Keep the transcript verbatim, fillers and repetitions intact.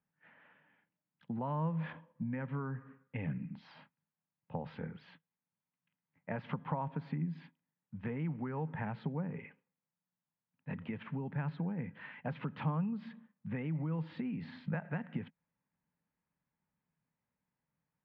Love never ends, Paul says. As for prophecies, they will pass away. That gift will pass away. As for tongues, they will cease. That, that gift